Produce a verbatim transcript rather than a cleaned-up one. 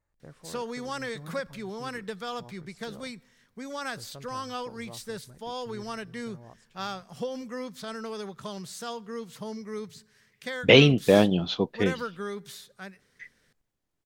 Therefore, so we want to equip you. We want to develop you because we, we want a strong outreach this fall. We want to do uh, home groups. I don't know whether we'll call them cell groups, home groups, care groups, veinte años, okay. Whatever groups. I,